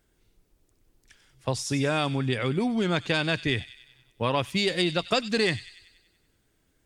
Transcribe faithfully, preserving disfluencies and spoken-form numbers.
فالصيام لعلو مكانته ورفيع قدره